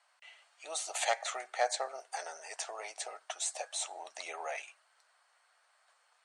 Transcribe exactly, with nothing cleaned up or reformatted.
Use the factory pattern and an iterator to step through the array.